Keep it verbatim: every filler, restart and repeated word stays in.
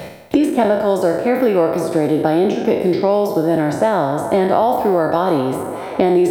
These chemicals are carefully orchestrated by intricate controls within our cells and all through our bodies, and these